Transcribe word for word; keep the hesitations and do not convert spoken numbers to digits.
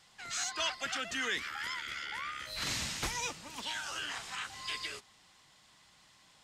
Stop what you're doing!